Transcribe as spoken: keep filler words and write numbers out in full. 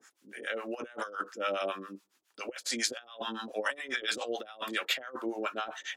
whatever, um, the West Seas album or any of his old albums, you know, Caribou and whatnot,